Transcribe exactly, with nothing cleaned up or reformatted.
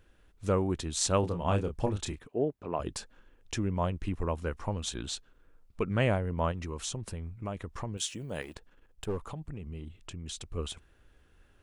though it is seldom either politic or polite to remind people of their promises. But may I remind you of something like a promise you made to accompany me to Mister Percival?